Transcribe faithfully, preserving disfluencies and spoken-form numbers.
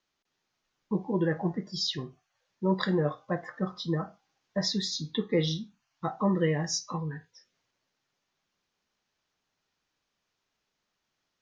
Au cours de la compétition, l'entraîneur Pat Cortina associe Tokaji à Andreas Horvat.